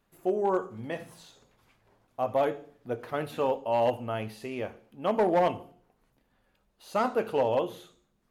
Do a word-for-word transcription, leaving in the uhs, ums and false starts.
four myths about the Council of Nicaea. Number one, Santa Claus